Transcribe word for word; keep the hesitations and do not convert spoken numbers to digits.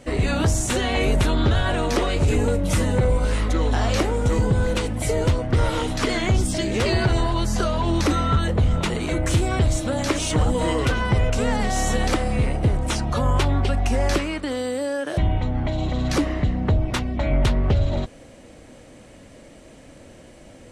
You say no matter what you do, I only wanna do bad things to you. So good that you can't explain. Can you say it's complicated?